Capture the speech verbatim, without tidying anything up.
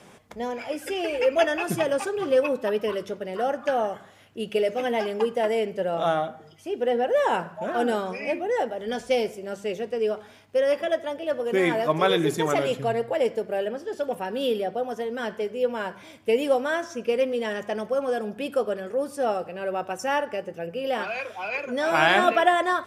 No, no, sí, bueno, no sé, a los hombres les gusta, viste, que le chupen el orto y que le pongan la lengüita adentro. Ah. Sí, pero es verdad, ah, ¿o no? Sí. Es verdad, pero no sé, si no sé, yo te digo, pero déjalo tranquilo porque sí, nada, con mal le decimos salís con el, ¿cuál es tu problema? Nosotros somos familia, podemos hacer más, te digo más, te digo más, si querés, mirá, hasta nos podemos dar un pico con el ruso, que no lo va a pasar, quédate tranquila. A ver, a ver. No, a ver. no, pará, no.